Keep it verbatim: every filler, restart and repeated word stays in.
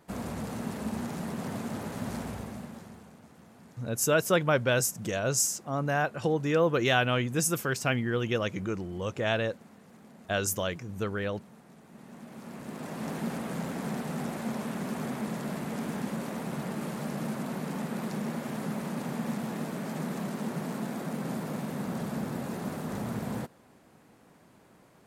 That's that's like my best guess on that whole deal. But yeah, no, this is the first time you really get like a good look at it as like the rail.